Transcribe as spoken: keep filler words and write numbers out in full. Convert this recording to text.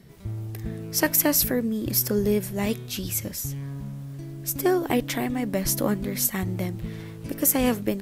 Success for me is to live like Jesus. Still, I try my best to understand them because I have been